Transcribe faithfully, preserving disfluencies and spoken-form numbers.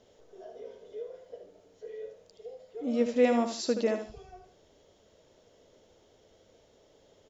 ефремов в суде